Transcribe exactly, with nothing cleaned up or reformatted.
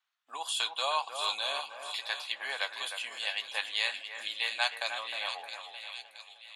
L'Ours d'or d'honneur est attribué à la costumière italienne Milena Canonero.